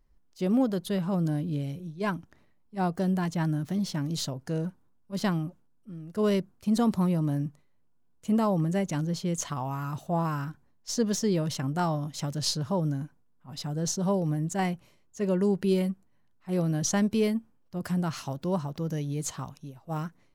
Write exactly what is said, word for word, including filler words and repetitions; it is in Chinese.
节目的最后呢，也一样要跟大家呢分享一首歌。我想嗯，各位听众朋友们听到我们在讲这些草啊花啊，是不是有想到小的时候呢？好，小的时候我们在这个路边还有呢山边都看到好多好多的野草野花，